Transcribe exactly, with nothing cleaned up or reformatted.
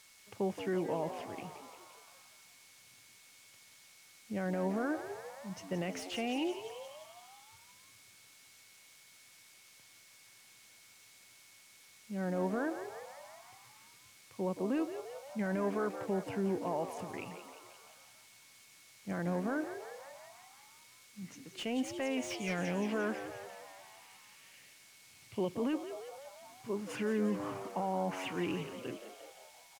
pull through all three. Yarn over into the next chain. Yarn over, pull up a loop, yarn over, pull through all three. Yarn over, into the chain space, yarn over, pull up a loop, pull through all three loops.